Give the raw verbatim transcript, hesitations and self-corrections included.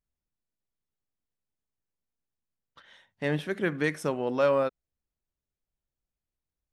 هي مش فكرة بيكسب والله.